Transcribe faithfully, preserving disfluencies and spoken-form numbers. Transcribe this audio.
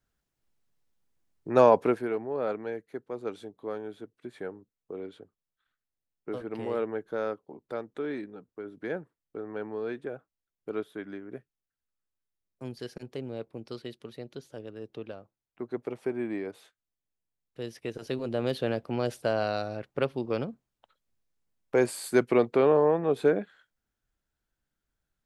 No, prefiero mudarme que pasar cinco años en prisión, por eso. Prefiero Ok. mudarme cada cu- tanto y no, pues bien, pues me mudé ya, pero estoy libre. Un sesenta y nueve punto seis por ciento está de tu lado. ¿Tú qué preferirías? Pues que esa segunda me suena como a estar prófugo, ¿no? Pues de pronto no, no sé.